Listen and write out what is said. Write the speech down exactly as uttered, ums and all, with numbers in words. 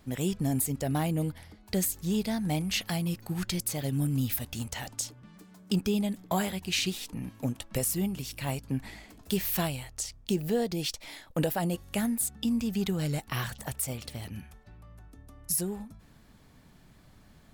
meisten Rednern sind der Meinung, dass jeder Mensch eine gute Zeremonie verdient hat, in denen eure Geschichten und Persönlichkeiten gefeiert, gewürdigt und auf eine ganz individuelle Art erzählt werden. So